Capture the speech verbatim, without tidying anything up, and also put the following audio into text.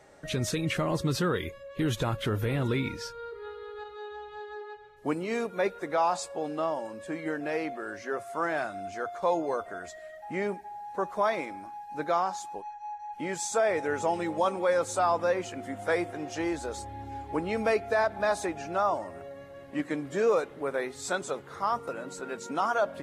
In Saint Charles, Missouri, here's Doctor Van Lees. When you make the gospel known to your neighbors, your friends, your co-workers, you proclaim the gospel. You say there's only one way of salvation through faith in Jesus. When you make that message known, you can do it with a sense of confidence that it's not up to